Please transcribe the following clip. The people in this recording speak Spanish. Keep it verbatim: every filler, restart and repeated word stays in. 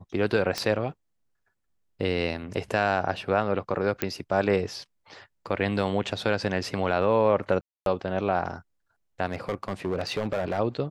piloto de reserva. Eh, está ayudando a los corredores principales corriendo muchas horas en el simulador, tratando de obtener la, la mejor configuración para el auto.